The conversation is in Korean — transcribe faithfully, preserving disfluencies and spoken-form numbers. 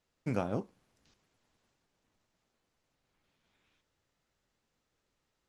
인가요?